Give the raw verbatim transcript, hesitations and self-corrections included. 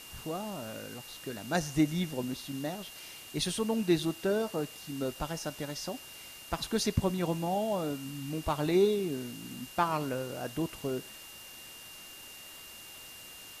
fois euh, lorsque la masse des livres me submerge. Et ce sont donc des auteurs euh, qui me paraissent intéressants, parce que ces premiers romans euh, m'ont parlé, euh, parlent à d'autres